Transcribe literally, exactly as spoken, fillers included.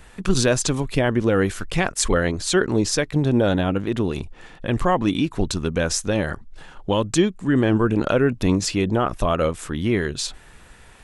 He possessed a vocabulary for cat swearing certainly second to none out of Italy, and probably equal to the best there, while Duke remembered and uttered things he had not thought of for years.